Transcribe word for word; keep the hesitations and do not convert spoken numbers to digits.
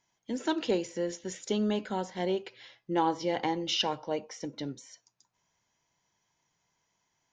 In some cases, the sting may cause headache, nausea, and shock-like symptoms.